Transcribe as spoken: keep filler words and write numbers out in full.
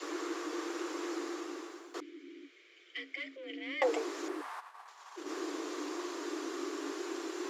А как мы рады!